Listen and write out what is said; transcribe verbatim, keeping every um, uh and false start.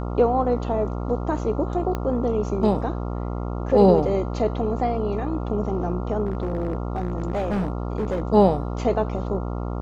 영어를 잘 못하시고 한국 분들이시니까 어. 그리고 어. 이제 제 동생이랑 동생 남편도 왔는데 어. 이제 어. 제가 계속